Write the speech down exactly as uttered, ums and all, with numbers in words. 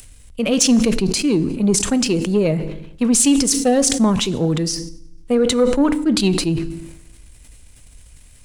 In eighteen fifty-two, in his twentieth year, he received his first marching orders. They were to report for duty.